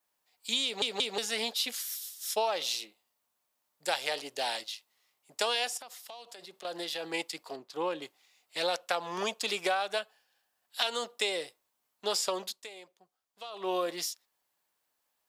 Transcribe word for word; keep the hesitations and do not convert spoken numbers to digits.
E mas a gente foge da realidade. Então essa falta de planejamento e controle, ela está muito ligada a não ter noção do tempo, valores,